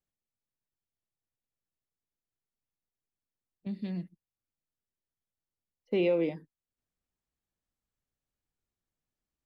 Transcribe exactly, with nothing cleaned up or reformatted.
Ujú. Sí, obvio.